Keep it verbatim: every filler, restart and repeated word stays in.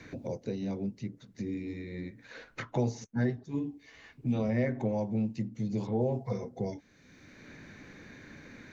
ou têm algum tipo de preconceito, não é? Com algum tipo de roupa, ou com